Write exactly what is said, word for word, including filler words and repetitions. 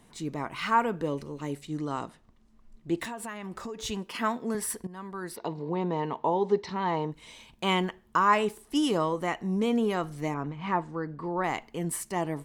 about how to build a life you love. Because I am coaching countless numbers of women all the time, and I feel that many of them have regret instead of